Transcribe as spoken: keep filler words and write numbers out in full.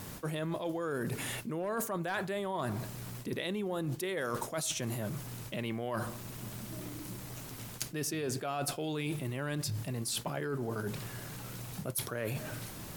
for him a word, nor from that day on did anyone dare question him anymore. This is God's holy, inerrant, and inspired word. Let's pray.